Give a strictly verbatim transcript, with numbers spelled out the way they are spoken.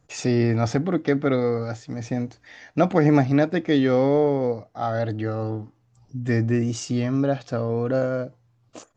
Sí, no sé por qué, pero así me siento. No, pues imagínate que yo, a ver, yo desde diciembre hasta ahora.